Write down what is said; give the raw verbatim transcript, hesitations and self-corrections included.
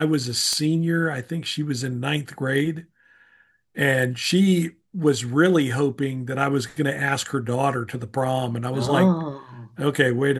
I was a senior. I think she was in ninth grade. And she was really hoping that I was going to ask her daughter to the prom. And I was like, Oh, okay, wait